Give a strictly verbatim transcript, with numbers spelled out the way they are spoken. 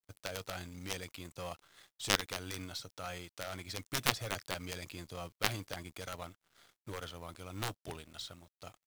herättää jotain mielenkiintoa Syrjän linnassa, tai, tai ainakin sen pitäisi herättää mielenkiintoa vähintäänkin Keravan nuorisovankilan Nuppulinnassa, mutta